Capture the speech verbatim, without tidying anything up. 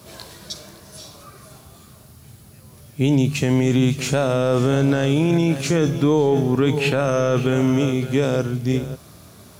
اینی که میری کعبه، نه اینی که دور کعبه میگردی.